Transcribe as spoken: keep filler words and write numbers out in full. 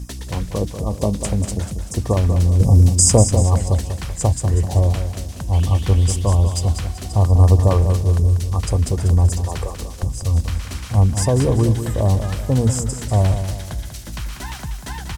I don't tend to, to grow them. I'm certainly after Saturday repair, um, I've been inspired to, to have another go at it really. I tend to do most of my gardening. So, um, so yeah, we've uh, finished uh,